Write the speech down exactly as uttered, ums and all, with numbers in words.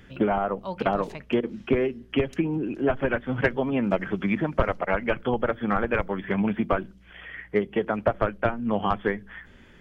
Claro, okay, claro. ¿Qué, qué, ¿Qué fin la Federación recomienda? Que se utilicen para pagar gastos operacionales de la Policía Municipal, eh, que tanta falta nos hace